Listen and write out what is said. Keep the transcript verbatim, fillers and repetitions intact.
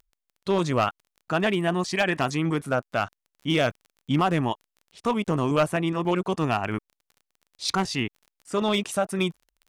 当時は、かなり名の知られた人物だった。いや、今でも、人々の噂に上ることがある。しかし、そのいきさつに、